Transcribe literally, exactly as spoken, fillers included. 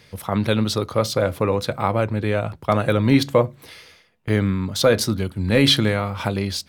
at fremme plantebaseret kost, så jeg får lov til at arbejde med det, jeg brænder allermest for. Øhm, og så er jeg tidligere gymnasielærer, har læst